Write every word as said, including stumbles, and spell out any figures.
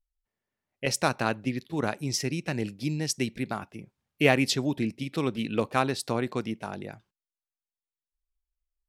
È stata addirittura inserita nel Guinness dei primati e ha ricevuto il titolo di locale storico d'Italia.